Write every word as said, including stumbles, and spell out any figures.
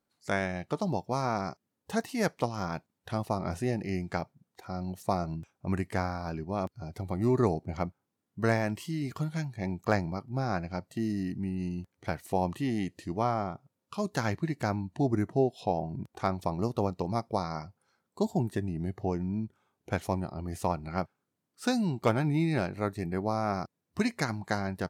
แต่ก็ต้องบอกว่าถ้าเทียบตลาดทางฝั่งอาเซียนเองกับทางฝั่งอเมริกาหรือว่าทางฝั่งยุโรปนะครับแบรนด์ที่ค่อนข้างแข็งแกร่งมากๆนะครับที่มีแพลตฟอร์มที่ถือว่าเข้าใจพฤติกรรมผู้บริโภคของทางฝั่งโลกตะวันตกมากกว่าก็คงจะหนีไม่พ้นแพลตฟอร์มอย่าง Amazon นะครับซึ่งก่อนหน้านี้เนี่ยเราเห็นได้ว่าพฤติกรรมการจับ